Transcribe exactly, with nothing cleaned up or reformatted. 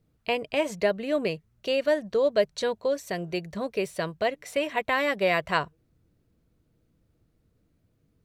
N S W में केवल दो बच्चों को संदिग्धों के संपर्क से हटाया गया था।